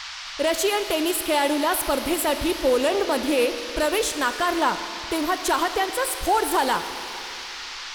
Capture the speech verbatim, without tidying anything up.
Russian tennis खेळाडूला स्पर्धेसाठी पोलंडमध्ये प्रवेश नाकारला तेव्हा चाहत्यांचा स्फोट झाला.